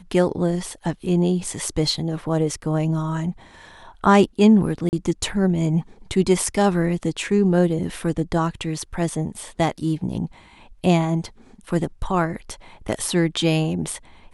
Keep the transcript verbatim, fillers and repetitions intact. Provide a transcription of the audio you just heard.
guiltless of any suspicion of what is going on, I inwardly determine to discover the true motive for the doctor's presence that evening, and for the part that Sir James